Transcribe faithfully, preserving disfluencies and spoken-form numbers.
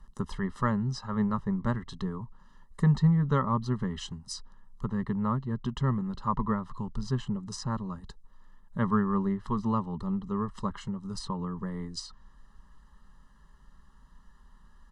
The three friends, having nothing better to do, continued their observations, but they could not yet determine the topographical position of the satellite. Every relief was leveled under the reflection of the solar rays.